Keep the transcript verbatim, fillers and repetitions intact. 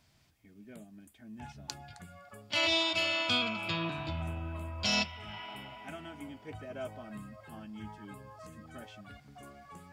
Here we go. I'm going to turn this on. I don't know if you can pick that up on, on YouTube. It's compression.